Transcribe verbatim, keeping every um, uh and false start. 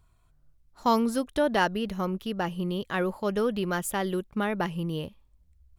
সংযুক্ত দাবী ধমকি বাহিনী আৰু সদৌ ডিমাছা লুটমাৰ বাহিনীয়ে